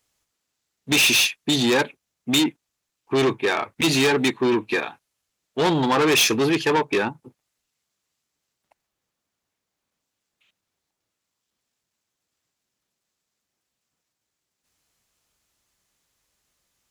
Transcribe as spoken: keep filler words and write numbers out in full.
Bir şiş, bir ciğer, bir kuyruk yağı. Bir ciğer, bir kuyruk yağı. On numara beş yıldız bir kebap ya.